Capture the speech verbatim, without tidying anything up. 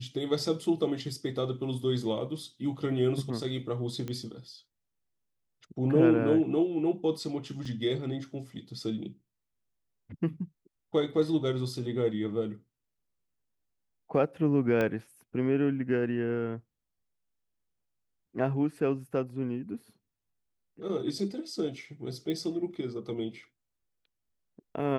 de trem vai ser absolutamente respeitada pelos dois lados e ucranianos Uhum. conseguem ir para a Rússia e vice-versa. Tipo, não, não, Caraca. não, não pode ser motivo de guerra nem de conflito essa linha. Quais, quais lugares você ligaria, velho? Quatro lugares. Primeiro eu ligaria a Rússia aos Estados Unidos. Ah, isso é interessante, mas pensando no que exatamente?